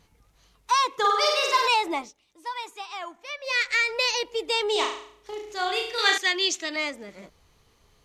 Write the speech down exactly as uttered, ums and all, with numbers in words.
Eto, vidiš da ne znaš. Zove se eufemija, a ne epidemija. Toliko vas, a ništa ne znate.